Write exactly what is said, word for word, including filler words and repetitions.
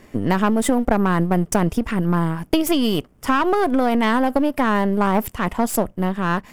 นะคะเมื่อช่วงประมาณวันจันทร์ที่ผ่านมาตีสี่เช้ามืดเลยนะแล้วก็มีการไลฟ์ถ่ายทอดสดนะคะ